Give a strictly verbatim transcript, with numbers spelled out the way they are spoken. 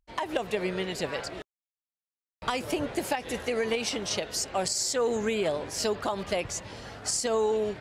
I've loved every minute of it. I think the fact that the relationships are so real, so complex, so